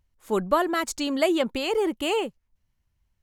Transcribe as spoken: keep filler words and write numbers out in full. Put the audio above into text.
Football match டீம்ல என் பேரு இருக்கே!